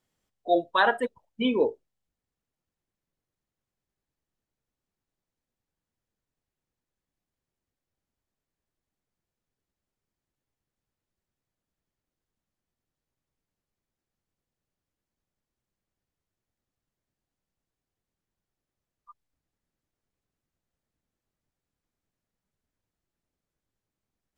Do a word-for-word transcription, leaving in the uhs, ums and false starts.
comparte contigo.